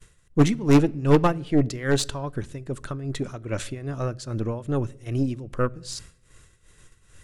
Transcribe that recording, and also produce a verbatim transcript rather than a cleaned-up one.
Would you believe it? Nobody here dares talk or think of coming to Agrafena Alexandrovna with any evil purpose.